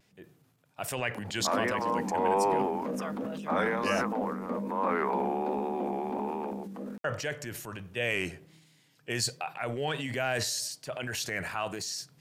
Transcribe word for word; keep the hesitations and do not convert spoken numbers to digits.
It, I feel like we just contacted you like ten minutes ago. It's our pleasure. I am yeah. Our objective for today is I want you guys to understand how this